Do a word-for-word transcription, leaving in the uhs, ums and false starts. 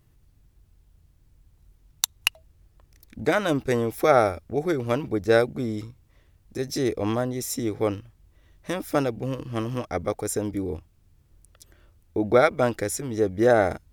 Ghana mpanyimfo a wɔhwie hɔn bogya gui dze gyee ɔman yi sii hɔ no, hemfa na ibohu hɔn ho abakɔsɛm bi wɔ? Oguaa Abankɛse mu yɛ bea a